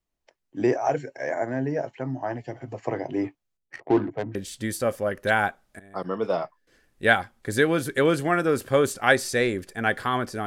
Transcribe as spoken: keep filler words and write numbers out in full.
ليه عارف يعني انا ليا افلام معينه كده بحب اتفرج عليه كله فاهم. Just do stuff like that. And I remember that. Yeah, because it was it was one of those posts I saved and I commented on